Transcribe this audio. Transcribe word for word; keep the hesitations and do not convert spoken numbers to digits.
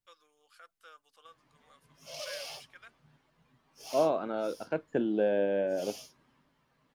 وخدت بطولات الجمهورية في الجمهورية مش كده؟ اه انا اخدت ال